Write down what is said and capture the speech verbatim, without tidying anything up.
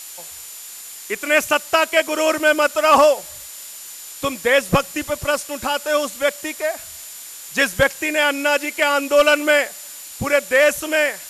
इतने सत्ता के गुरूर में मत रहो। तुम देशभक्ति पे प्रश्न उठाते हो उस व्यक्ति के जिस व्यक्ति ने अन्ना जी के आंदोलन में पूरे देश में